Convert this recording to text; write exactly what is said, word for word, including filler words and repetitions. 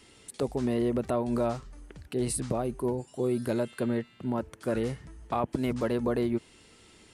दोस्तों को मैं ये बताऊंगा कि इस भाई को कोई गलत कमेंट मत करे। आपने बड़े बड़े